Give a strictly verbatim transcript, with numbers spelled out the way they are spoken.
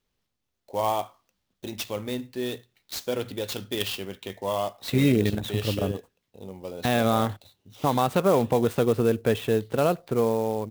Qua principalmente spero ti piaccia il pesce, perché qua se non ti Sì, piace il nessun problema. pesce eh, non va da Eh nessuna ma... parte. No, ma sapevo un po' questa cosa del pesce. Tra l'altro